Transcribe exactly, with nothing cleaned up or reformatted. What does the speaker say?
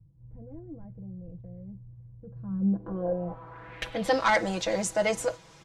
primarily marketing majors who come, um, and some art majors, but it's